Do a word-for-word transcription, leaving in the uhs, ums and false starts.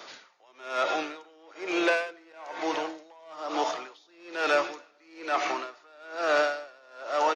وما أمروا إلا ليعبدوا الله مخلصين له الدين حنفاء